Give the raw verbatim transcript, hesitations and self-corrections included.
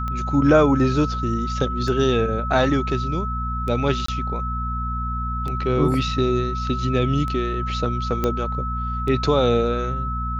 Du coup, là où les autres ils s'amuseraient euh, à aller au casino, bah moi j'y suis quoi. Donc euh, okay. oui, c'est c'est dynamique et puis ça me ça me va bien quoi. Et toi, euh,